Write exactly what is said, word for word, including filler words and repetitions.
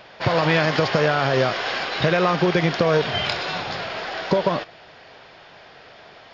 Pallamiehen tuosta jäähän ja heillä on kuitenkin toi koko